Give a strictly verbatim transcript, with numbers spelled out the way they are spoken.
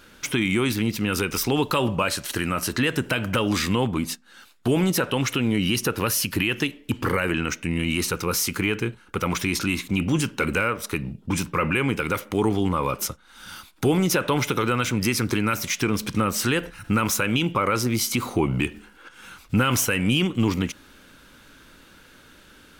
что ее, извините меня за это слово, колбасит в тринадцать лет, и так должно быть. Помнить о том, что у нее есть от вас секреты, и правильно, что у нее есть от вас секреты, потому что если их не будет, тогда, так сказать, будет проблема, и тогда впору волноваться. Помнить о том, что когда нашим детям тринадцать, четырнадцать, пятнадцать лет, нам самим пора завести хобби. Нам самим нужно